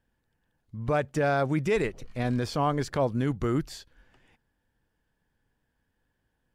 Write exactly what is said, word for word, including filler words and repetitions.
But uh, we did it, and the song is called New Boots.